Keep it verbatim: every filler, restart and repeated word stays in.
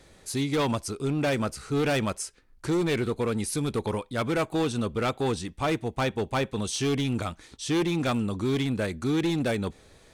水行松、雲来松、風来松、クーネルところに住むところ、やぶら工事のブラ工事、パイポパイポパイポのシューリンガン、シューリンガンのグーリンダイ、グーリンダイの